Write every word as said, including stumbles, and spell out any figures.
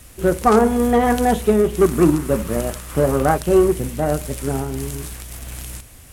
For fun, and I scarcely breathed a breath till I came to Bucket Run.